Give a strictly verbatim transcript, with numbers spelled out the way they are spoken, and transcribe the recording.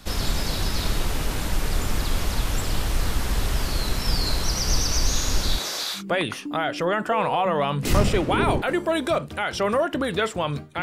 Space. All right, so we're gonna try on all of them. Let's see. Wow, I did pretty good. All right, so in order to beat this one, I